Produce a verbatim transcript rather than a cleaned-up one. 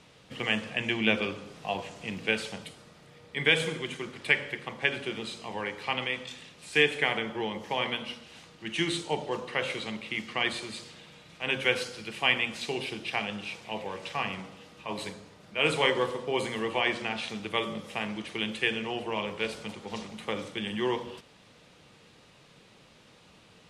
implement a new level of investment. Investment which will protect the competitiveness of our economy, safeguard and grow employment, reduce upward pressures on key prices, and address the defining social challenge of our time, housing. That is why we're proposing a revised National Development Plan which will entail an overall investment of one hundred twelve billion euro